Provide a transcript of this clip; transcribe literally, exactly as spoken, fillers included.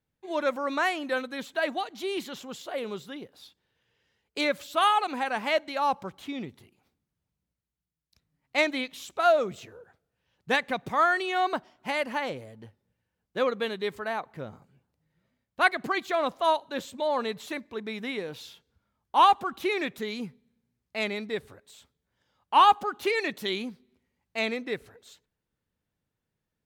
would have remained unto this day. What Jesus was saying was this: if Sodom had had the opportunity and the exposure that Capernaum had had, there would have been a different outcome. If I could preach on a thought this morning, it'd simply be this: opportunity and indifference. Opportunity and indifference.